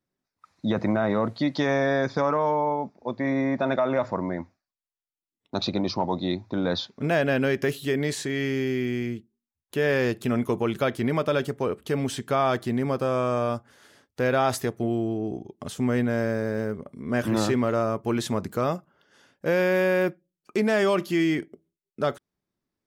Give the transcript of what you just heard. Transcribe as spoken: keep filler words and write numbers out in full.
για τη Νέα Υόρκη και θεωρώ ότι ήταν καλή αφορμή να ξεκινήσουμε από εκεί. Τι λες? Ναι, ναι, εννοείται. Έχει γεννήσει και κοινωνικοπολιτικά κινήματα αλλά και, και μουσικά κινήματα τεράστια που ας πούμε είναι μέχρι ναι. σήμερα πολύ σημαντικά. Ε, η Νέα Υόρκη, εντάξει,